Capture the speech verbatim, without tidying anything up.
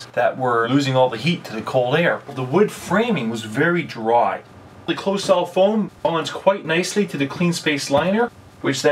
that were losing all the heat to the cold air. The wood framing was very dry. The closed cell foam bonds quite nicely to the CleanSpace liner, which then